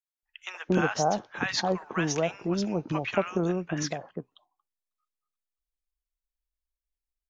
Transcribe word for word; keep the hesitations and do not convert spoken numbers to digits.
In the, In past, the past, high school, high school wrestling, wrestling was more popular, popular than, than basketball.